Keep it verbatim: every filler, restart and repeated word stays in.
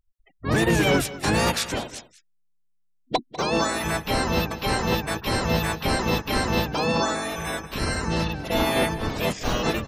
Videos and extras.